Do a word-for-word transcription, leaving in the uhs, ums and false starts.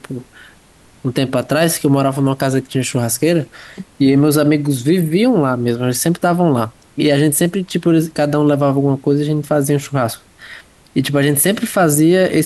um tempo atrás, que eu morava numa casa que tinha churrasqueira, e meus amigos viviam lá mesmo, eles sempre estavam lá. E a gente sempre, tipo, eles- cada um levava alguma coisa e a gente fazia um churrasco. E, tipo, a gente sempre fazia